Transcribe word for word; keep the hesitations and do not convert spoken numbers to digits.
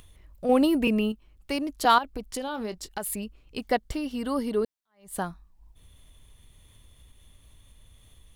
ਉਹਨੀਂ ਦਿਨੀਂ ਤਿੰਨ-ਚਾਰ ਪਿਕਚਰਾਂ ਵਿਚ ਅਸੀਂ ਇਕੱਠੇ ਹੀਰੋ-ਹੀਰੋਇਨ ਆਏ ਸਾਂ.